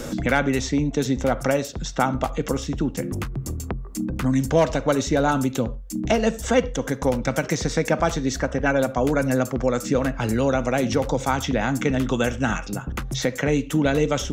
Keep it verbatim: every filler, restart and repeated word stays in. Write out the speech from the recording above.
mirabile sintesi tra press, stampa e prostitute. Non importa quale sia l'ambito, è l'effetto che conta, perché se sei capace di scatenare la paura nella popolazione, allora avrai gioco facile anche nel governarla. Se crei tu la leva su